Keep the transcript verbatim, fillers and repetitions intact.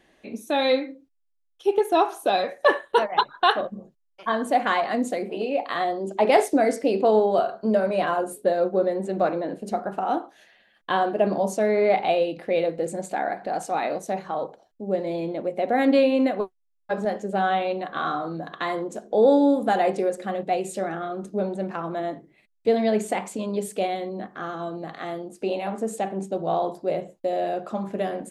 So kick us off, Soph. Okay, cool. Um, so hi, I'm Sophie, and I guess most people know me as the women's embodiment photographer, um, but I'm also a creative business director. So I also help women with their branding, website design, um, and all that I do is kind of based around women's empowerment, feeling really sexy in your skin, um, and being able to step into the world with the confidence